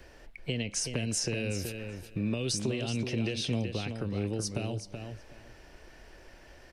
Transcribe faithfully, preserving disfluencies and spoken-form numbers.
inexpensive, inexpensive mostly, mostly unconditional, unconditional black, black removal, removal spell. spell.